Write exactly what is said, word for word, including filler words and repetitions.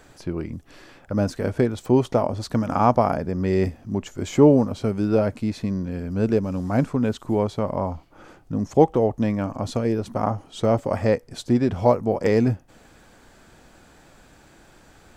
teorien. At man skal have fælles fodslag, og så skal man arbejde med motivation og så videre, give sine medlemmer nogle mindfulness-kurser og nogle frugtordninger, og så ellers bare sørge for at have stille et hold, hvor alle